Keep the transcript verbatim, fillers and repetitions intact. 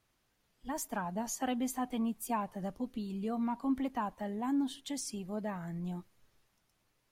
La strada sarebbe stata iniziata da Popilio ma completata l'anno successivo da Annio.